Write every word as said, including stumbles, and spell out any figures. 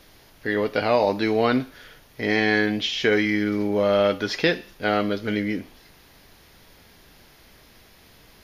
figure what the hell, I'll do one and show you uh, this kit. Um, as many of you